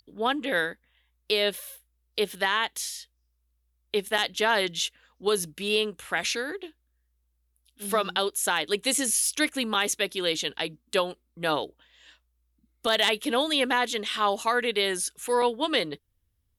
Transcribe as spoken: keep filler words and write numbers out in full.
wonder if if that if that judge was being pressured mm-hmm. from outside. Like, this is strictly my speculation. I don't know. But I can only imagine how hard it is for a woman